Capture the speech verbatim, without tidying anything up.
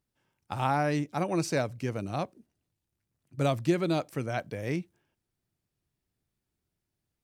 I, I don't want to say I've given up, but I've given up for that day.